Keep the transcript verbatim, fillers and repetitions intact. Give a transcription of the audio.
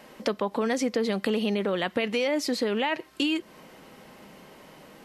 topó con una situación que le generó la pérdida de su celular y